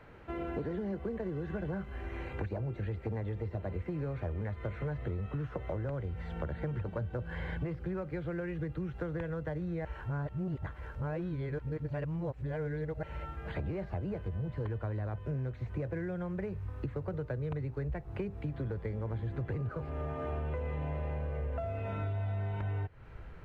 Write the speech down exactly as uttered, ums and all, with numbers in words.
Entonces me doy cuenta, digo, es verdad. Pues ya muchos escenarios desaparecidos, algunas personas, pero incluso olores. Por ejemplo, cuando describo aquellos olores vetustos de la notaría, ahí, o sea, yo ya sabía que mucho de lo que hablaba no existía, pero lo nombré, y fue cuando también me di cuenta qué título tengo más estupendo.